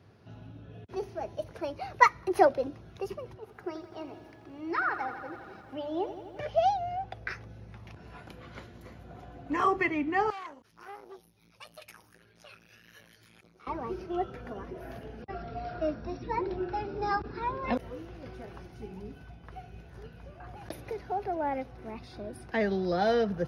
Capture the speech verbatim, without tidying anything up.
This one is clean, but it's open. This one is clean and it's not open. Green, pink. No, Biddy, no. I like to lip gloss. There's this one. There's no highlight. This could hold a lot of brushes. I love the